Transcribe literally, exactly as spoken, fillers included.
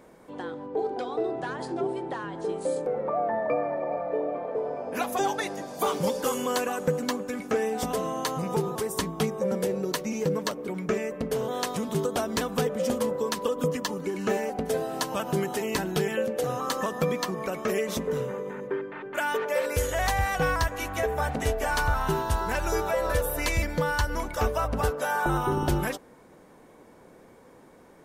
O dono das novidades. Rafael Beat, vamos! Um camarada que não tem festa. Não vou ver esse beat na melodia, nova trombeta. Junto toda a minha vibe, juro com todo tipo de letra. Pra tu meter em alerta, falta o bico da testa. Pra aquele era que quer fatigar. Melo e bem lá em cima, nunca vai pagar.